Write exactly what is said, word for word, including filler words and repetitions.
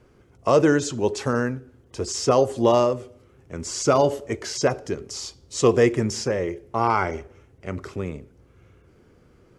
Others will turn to self-love and self-acceptance so they can say, I am clean.